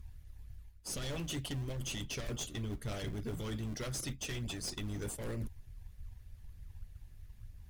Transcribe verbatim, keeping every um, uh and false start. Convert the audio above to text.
Saionji Kinmochi charged Inukai with avoiding drastic changes in either foreign